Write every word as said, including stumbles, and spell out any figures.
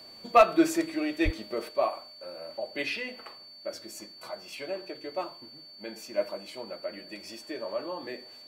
coupables de sécurité qui ne peuvent pas euh, empêcher, parce que c'est traditionnel quelque part, même si la tradition n'a pas lieu d'exister normalement, mais